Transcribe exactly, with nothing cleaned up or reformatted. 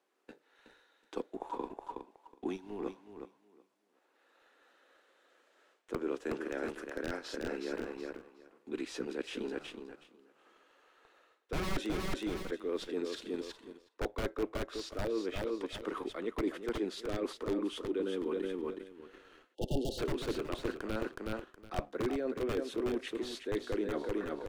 To ucho, ucho ujmulo. To bylo tenkrát krásné jaro, když jsem začínal. Září, řekl Stěnský. Poklekl, pak vstal, vešel pod sprchu a několik vteřin stál v proudu studené vody. Potom zase usedl na okna a briliantové curmučky stékaly na okna.